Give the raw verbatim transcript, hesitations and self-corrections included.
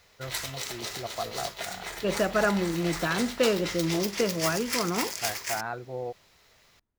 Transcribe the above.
¿Cómo se dice la palabra? Que sea para mutante, que te mutes o algo, ¿no? Acá algo